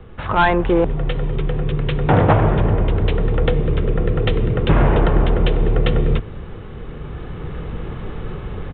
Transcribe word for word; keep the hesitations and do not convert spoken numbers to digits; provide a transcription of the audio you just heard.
reingehen.